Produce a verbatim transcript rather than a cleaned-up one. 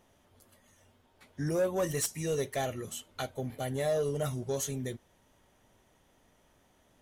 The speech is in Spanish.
Luego el despido de Carlos, acompañado de una jugosa indemnización.